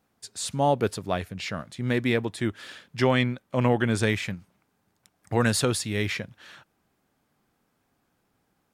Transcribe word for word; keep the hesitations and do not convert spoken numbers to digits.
small bits of life insurance. You may be able to join an organization or an association